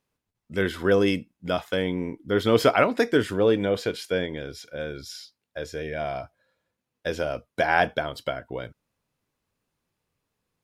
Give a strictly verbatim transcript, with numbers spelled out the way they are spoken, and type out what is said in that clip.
there's really nothing, there's no, I don't think there's really no such thing as, as, as a, uh, as a bad bounce back win.